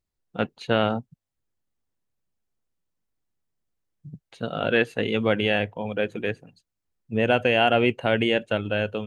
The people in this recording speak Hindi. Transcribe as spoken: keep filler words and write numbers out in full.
अच्छा। अच्छा, अरे सही है, बढ़िया है, कॉन्ग्रेचुलेशन। मेरा तो यार अभी थर्ड ईयर चल रहा है, तो